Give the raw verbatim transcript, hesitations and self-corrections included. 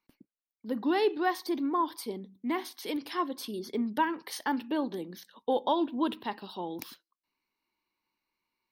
The grey-breasted martin nests in cavities in banks and buildings or old woodpecker holes.